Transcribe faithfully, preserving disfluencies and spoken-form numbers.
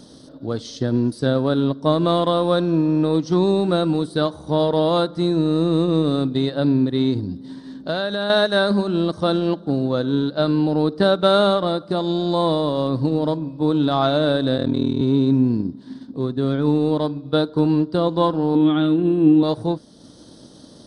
والشمس والقمر والنجوم مسخرات بأمره ألا له الخلق والأمر تبارك الله رب العالمين ادعوا ربكم تضرعا وخفيا